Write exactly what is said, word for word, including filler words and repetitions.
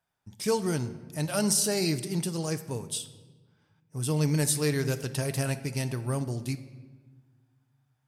children and unsaved into the lifeboats. It was only minutes later that the Titanic began to rumble deep